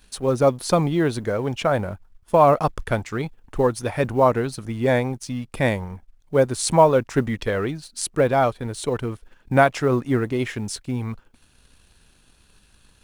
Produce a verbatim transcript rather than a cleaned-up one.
This was of some years ago in China, far up country, towards the headwaters of the Yangtze Kiang, where the smaller tributaries spread out in a sort of natural irrigation scheme